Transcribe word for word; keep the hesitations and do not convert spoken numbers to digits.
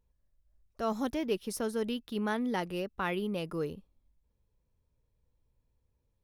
তহঁতে দেখিছ যদি কিমান লাগে পাৰি নেগৈ